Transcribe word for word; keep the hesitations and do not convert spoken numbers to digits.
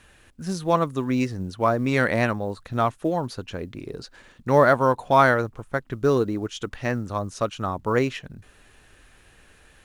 This is one of the reasons why mere animals cannot form such ideas, nor ever acquire the perfectibility which depends on such an operation.